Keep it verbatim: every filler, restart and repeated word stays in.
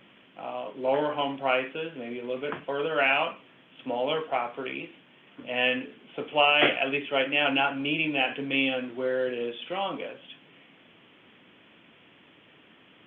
uh, lower home prices, maybe a little bit further out, smaller properties, and supply, at least right now, not meeting that demand where it is strongest.